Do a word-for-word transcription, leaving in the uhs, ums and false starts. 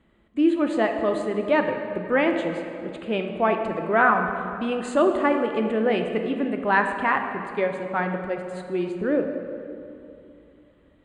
These were set closely together, the branches, which came quite to the ground, being so tightly interlaced that even the glass cat could scarcely find a place to squeeze through.